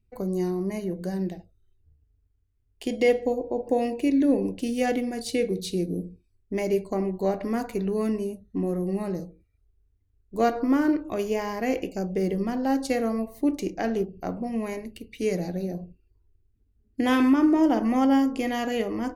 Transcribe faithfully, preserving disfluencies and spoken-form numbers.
Onyango me Uganda. Kidepo opong ki lum ki yadi macego cego medi kom got ma kilwongo ni Morong'ole. Got man oyare i kabedo malacce romo futi alip abungwen ki pyera aryo. Nam ma mol amola gin aryo ma